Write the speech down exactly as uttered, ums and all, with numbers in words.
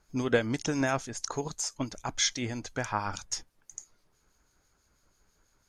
Nur der Mittelnerv ist kurz und abstehend behaart.